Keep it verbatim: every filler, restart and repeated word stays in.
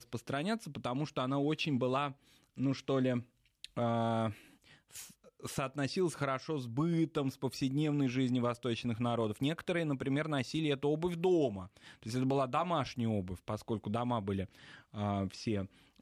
распространяться, потому что она очень была, ну что ли, э, соотносилась хорошо с бытом, с повседневной жизнью восточных народов. Некоторые, например, носили эту обувь дома. То есть это была домашняя обувь, поскольку дома были э, все